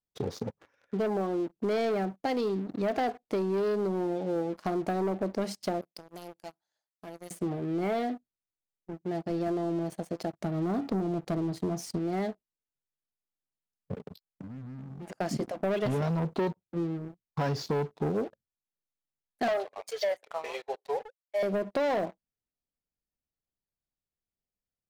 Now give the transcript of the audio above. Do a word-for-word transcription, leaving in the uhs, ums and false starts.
そうそう。でもね、やっぱり嫌だっていうのを簡単なことしちゃうと、なんか、あれですもんね。なんか嫌な思いさせちゃったらなとも思ったりもしますしね。難しいところです。ピアノと体操と、うん、あ、どっちですか？英語と英語と